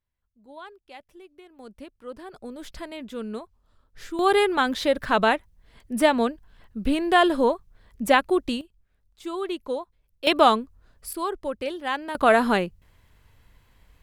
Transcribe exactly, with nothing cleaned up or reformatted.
গোয়ান ক্যাথলিকদের মধ্যে প্রধান অনুষ্ঠানের জন্য শুয়োরের মাংসের খাবার, যেমন ভিন্দালহো, জাকুটি, চৌরিকো এবং সোরপোটেল রান্না করা হয়।